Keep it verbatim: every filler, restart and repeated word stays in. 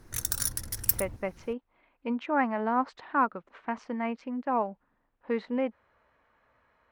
said Betty, enjoying a last hug of the fascinating doll, whose lid